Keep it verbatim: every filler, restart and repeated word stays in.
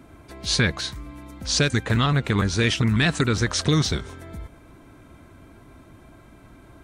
six. Set the canonicalization method as exclusive.